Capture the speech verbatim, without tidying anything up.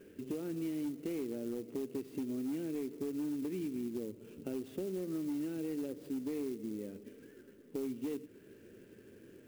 Lituania intera lo può testimoniare con un brivido al solo nominare la Siberia, poiché